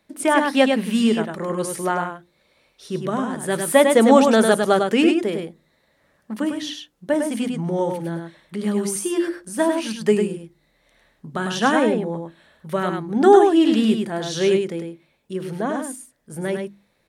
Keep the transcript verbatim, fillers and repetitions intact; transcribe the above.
В серцях, як віра, проросла. Хіба за все це можна заплатити? Ви ж безвідмовна для усіх завжди. Бажаємо вам многі літа жити і в нас знайти